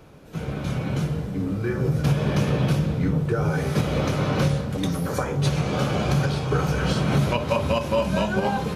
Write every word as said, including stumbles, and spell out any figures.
You live, you die, you fight as brothers.